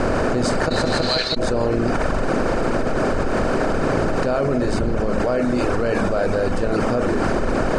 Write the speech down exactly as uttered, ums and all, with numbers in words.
His comments on Darwinism were widely read by the general public.